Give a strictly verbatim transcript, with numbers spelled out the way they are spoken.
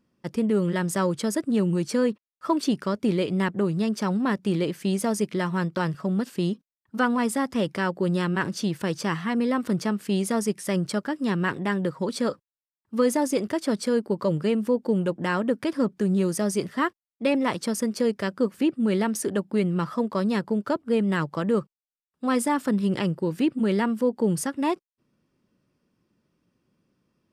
Thiên đường làm giàu cho rất nhiều người chơi, không chỉ có tỷ lệ nạp đổi nhanh chóng mà tỷ lệ phí giao dịch là hoàn toàn không mất phí. Và ngoài ra thẻ cào của nhà mạng chỉ phải trả hai mươi lăm phần trăm phí giao dịch dành cho các nhà mạng đang được hỗ trợ. Với giao diện các trò chơi của cổng game vô cùng độc đáo được kết hợp từ nhiều giao diện khác, đem lại cho sân chơi cá cược vê i pê mười lăm sự độc quyền mà không có nhà cung cấp game nào có được. Ngoài ra phần hình ảnh của vê i pê mười lăm vô cùng sắc nét,